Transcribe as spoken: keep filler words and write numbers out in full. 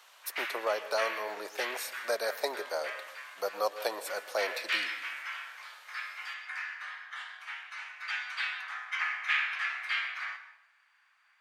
Me to write down only things that I think about, but not things I plan to do.